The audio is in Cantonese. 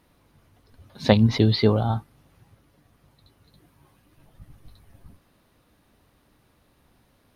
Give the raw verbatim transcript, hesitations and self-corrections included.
醒少少啦